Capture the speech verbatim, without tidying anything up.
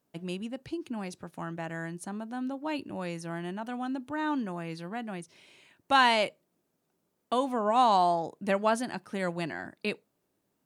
Like maybe the pink noise performed better and some of them the white noise, or in another one the brown noise or red noise. But overall, there wasn't a clear winner. It